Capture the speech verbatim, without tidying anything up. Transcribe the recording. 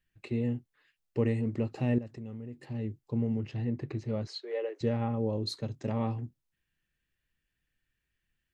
que, por ejemplo, acá de Latinoamérica hay como mucha gente que se va a estudiar allá o a buscar trabajo.